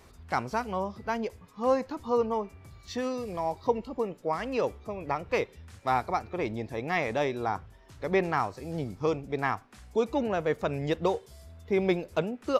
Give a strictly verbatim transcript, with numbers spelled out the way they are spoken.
cảm giác nó đa nhiệm hơi thấp hơn thôi, chứ nó không thấp hơn quá nhiều, không đáng kể. Và các bạn có thể nhìn thấy ngay ở đây là cái bên nào sẽ nhỉnh hơn bên nào. Cuối cùng là về phần nhiệt độ, thì mình ấn tượng